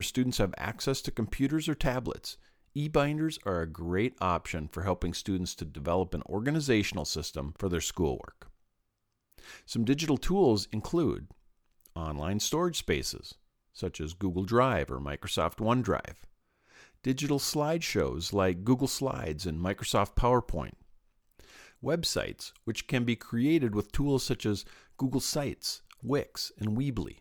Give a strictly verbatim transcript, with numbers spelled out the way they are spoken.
students have access to computers or tablets, e-binders are a great option for helping students to develop an organizational system for their schoolwork. Some digital tools include online storage spaces, such as Google Drive or Microsoft OneDrive, digital slideshows like Google Slides and Microsoft PowerPoint, websites which can be created with tools such as Google Sites, Wix, and Weebly,